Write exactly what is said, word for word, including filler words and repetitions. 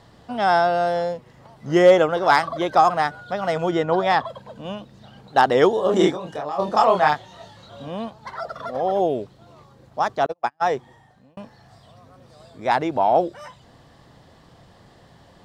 uh, dê luôn nè các bạn, dê con nè, mấy con này mua về nuôi nha. Ừ. Đà điểu ở gì con con có luôn nè. Ừ. Ồ, quá trời các bạn ơi. Ừ. Gà đi bộ.